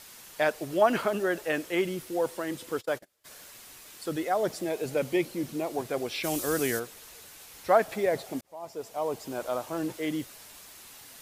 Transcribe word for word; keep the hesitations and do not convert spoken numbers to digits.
at one hundred eighty-four frames per second. So the AlexNet is that big, huge network that was shown earlier. DrivePX can process AlexNet at one hundred eighty